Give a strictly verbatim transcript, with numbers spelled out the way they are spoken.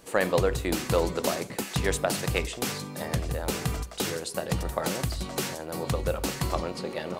frame builder to build the bike to your specifications and um, to your aesthetic requirements, and then we'll build it up with components again